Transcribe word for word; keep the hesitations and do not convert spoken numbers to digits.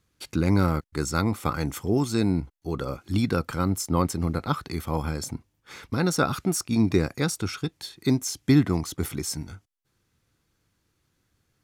nicht länger Gesangverein Frohsinn oder Liederkranz neunzehnhundertacht e V heißen. Meines Erachtens ging der erste Schritt ins Bildungsbeflissene.